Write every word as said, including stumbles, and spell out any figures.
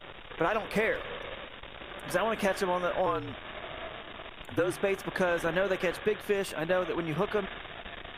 But I don't care, because I want to catch them on the on those baits, because I know they catch big fish. I know that when you hook them